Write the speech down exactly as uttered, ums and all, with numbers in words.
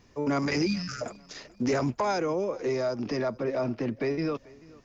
una medida de amparo eh, ante, la, ante el pedido